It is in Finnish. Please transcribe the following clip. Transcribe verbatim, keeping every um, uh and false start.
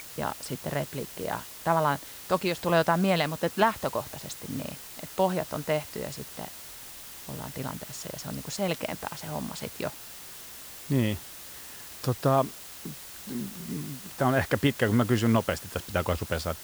ja sitten repliikki. Ja tavallaan, toki jos tulee jotain mieleen, mutta et lähtökohtaisesti niin, että pohjat on tehty ja sitten ollaan tilanteessa ja se on niinku selkeämpää se homma sitten jo. Niin. Tota, tämä on ehkä pitkä, kun mä kysyn nopeasti, tässä pitää kohta rupea